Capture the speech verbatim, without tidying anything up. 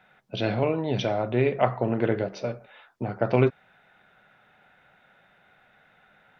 Řeholní řády a kongregace na katolické